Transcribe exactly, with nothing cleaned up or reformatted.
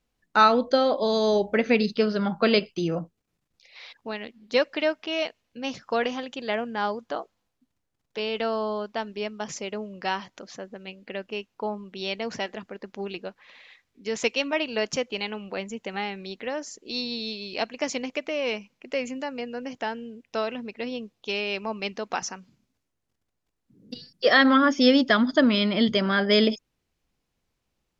auto o preferís que usemos colectivo? Bueno, yo creo que mejor es alquilar un auto, pero también va a ser un gasto, o sea, también creo que conviene usar el transporte público. Yo sé que en Bariloche tienen un buen sistema de micros y aplicaciones que te, que te dicen también dónde están todos los micros y en qué momento pasan. Y además así evitamos también el tema del